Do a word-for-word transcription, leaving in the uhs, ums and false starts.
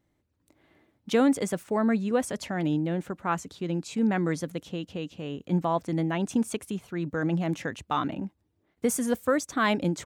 Jones is a former U S attorney known for prosecuting two members of the K K K involved in the nineteen sixty-three Birmingham church bombing. This is the first time in